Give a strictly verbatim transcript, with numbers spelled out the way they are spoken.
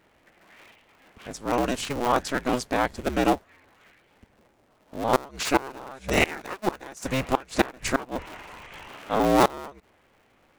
As Rowan, if she wants her, goes back to the middle. Long shot on there. That one has to be punched out of trouble. A long